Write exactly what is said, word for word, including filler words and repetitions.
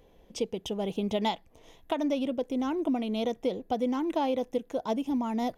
சிகிச்சை பெற்று வருகின்றனர். கடந்த இருபத்தி நான்கு மணி நேரத்தில் பதினான்காயிரத்திற்கு அதிகமான